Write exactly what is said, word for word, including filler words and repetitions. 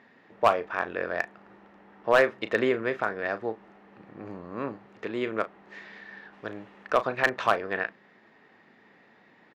ปล่อยผ่านเลยไปเพราะว่าอิตาลีมันไม่ฟังอยู่แล้วพวกอืมอิตาลีมันแบบมันก็ค่อนข้างถอยเหมือนกันนะ